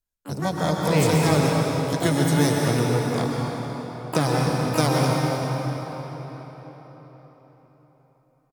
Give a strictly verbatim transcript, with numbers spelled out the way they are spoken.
Että mä päättelin sen aina ja kyvyt riittänyt, mutta täällä, täällä